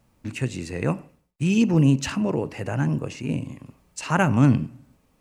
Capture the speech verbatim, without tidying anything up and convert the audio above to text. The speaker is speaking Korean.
읽혀지세요? 이분이 참으로 대단한 것이 사람은